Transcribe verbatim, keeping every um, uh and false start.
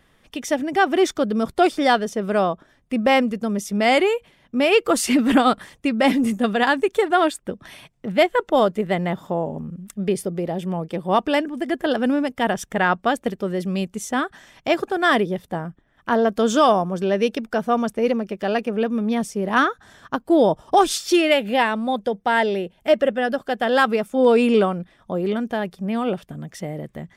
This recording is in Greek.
και ξαφνικά βρίσκονται με οκτώ χιλιάδες ευρώ την Πέμπτη το μεσημέρι, με είκοσι ευρώ την Πέμπτη το βράδυ και δώσ' του. Δεν θα πω ότι δεν έχω μπει στον πειρασμό κι εγώ, απλά είναι που δεν καταλαβαίνουμε, με καρασκράπας, τριτοδεσμήτησα, έχω τον Άρη γι' αυτά. Αλλά το ζω όμως, δηλαδή εκεί που καθόμαστε ήρεμα και καλά και βλέπουμε μια σειρά, ακούω, όχι ρε γάμο το πάλι, έπρεπε να το έχω καταλάβει αφού ο Ήλον, ο Ήλον τα κινεί όλα αυτά να ξέρετε.